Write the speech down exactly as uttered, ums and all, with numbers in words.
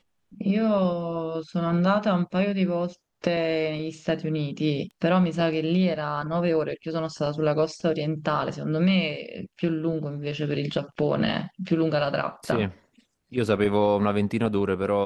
Io sono andata un paio di volte negli Stati Uniti, però mi sa che lì era nove ore, perché io sono stata sulla costa orientale, secondo me è più lungo invece per il Giappone, più lunga la Sì, tratta. io sapevo una ventina d'ore, però